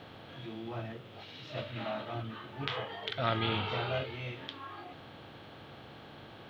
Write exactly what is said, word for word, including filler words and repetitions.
जो हुआ है इसे अपनी बारगाह में कबूल फरमाओ। आमीन। अल्लाह ये